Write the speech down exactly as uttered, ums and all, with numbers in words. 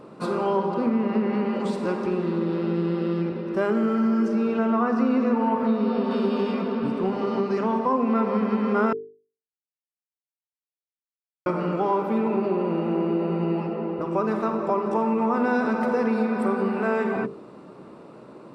صراط مستقيم تنزيل العزيز الرحيم لتنذر قوما ما هم غافلون لقد حق القول على أكثرهم فهم لا يؤمنون